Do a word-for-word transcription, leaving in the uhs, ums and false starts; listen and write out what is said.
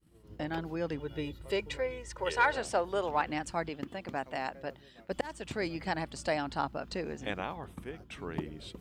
and unwieldy would be fig trees. Of course, yeah. ours are so little right now, it's hard to even think about that. But but that's a tree you kind of have to stay on top of, too, isn't it? And our fig trees